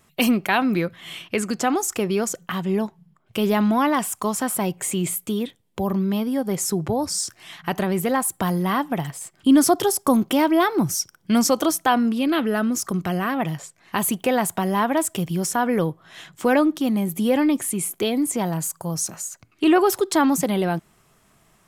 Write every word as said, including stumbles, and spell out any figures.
En cambio, escuchamos que Dios habló, que llamó a las cosas a existir por medio de su voz, a través de las palabras. ¿Y nosotros con qué hablamos? Nosotros también hablamos con palabras. Así que las palabras que Dios habló fueron quienes dieron existencia a las cosas. Y luego escuchamos en el Evangelio